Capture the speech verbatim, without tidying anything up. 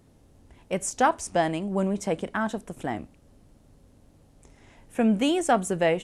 It stops burning when we take it out of the flame. From these observations,